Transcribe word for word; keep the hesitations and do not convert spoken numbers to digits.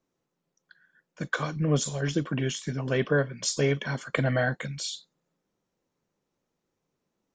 The cotton was largely produced through the labor of enslaved African Americans.